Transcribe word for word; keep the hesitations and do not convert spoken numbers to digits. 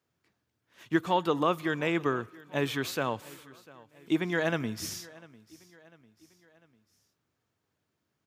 You're called to love your neighbor as yourself, even your enemies.